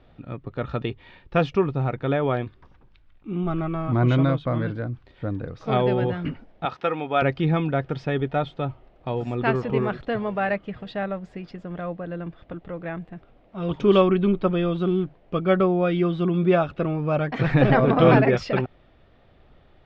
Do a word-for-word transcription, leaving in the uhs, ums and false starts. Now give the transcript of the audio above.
په کرخدي. تاسو ټول ته هرکلی وایم. مننه مننه پامیر جان ژوندی اوسه. او اختر مبارکي هم ډاکټر صاحب تاسو ته او ملګرو تاسو د اختر مبارکي خوشاله اوسئ چې زم راوبللم خپل پروګرام ته. او ټول اوریدونکو ته به یو ځل په ګډه ووایو یو ځل بیا اختر مبارک.